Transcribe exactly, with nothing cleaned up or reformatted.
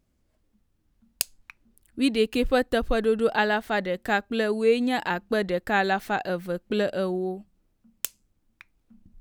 wuiɖekɛ ƒe teƒeɖoɖo alafa ɖeka kple ewoe nye akpe ɖeka alafa eve kple ewo.